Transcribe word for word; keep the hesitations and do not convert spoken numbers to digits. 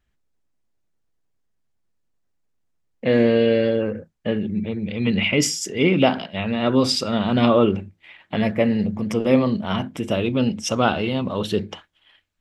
آه، م- من حيث ايه؟ لا يعني بص، انا انا هقول لك. انا كان كنت دايما قعدت تقريبا سبع ايام او ستة.